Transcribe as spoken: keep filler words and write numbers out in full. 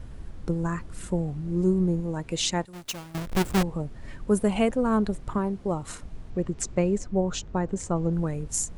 black form looming like a shadowy giant before her was the headland of Pine Bluff, with its base washed by the sullen waves.